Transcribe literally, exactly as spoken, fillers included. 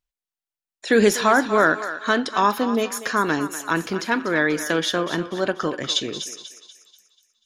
Through his hard work, Hunt often makes comments on contemporary social and political issues.